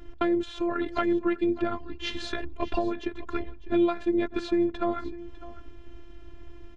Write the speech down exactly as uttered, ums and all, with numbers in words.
I am sorry, I am breaking down, she said, apologetically, and laughing at the same time.